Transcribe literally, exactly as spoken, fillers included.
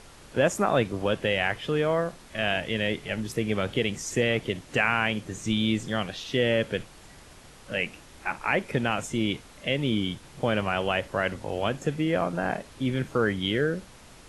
that's not like what they actually are. Uh, you know, I'm just thinking about getting sick and dying, disease, and you're on a ship, and like I could not see any point in my life where I'd want to be on that, even for a year.